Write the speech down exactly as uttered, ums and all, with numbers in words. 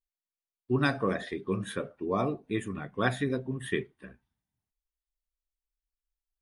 Una classe conceptual és una classe de conceptes.